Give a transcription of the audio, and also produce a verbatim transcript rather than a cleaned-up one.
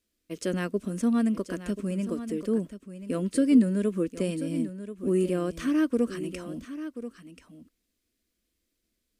발전하고 번성하는 것 같아 보이는 것들도 영적인 눈으로 볼 때에는 오히려 타락으로 가는 경우.